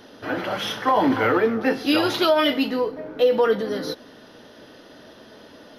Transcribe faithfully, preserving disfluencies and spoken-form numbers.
And are stronger in this. You used to only be do able to do this.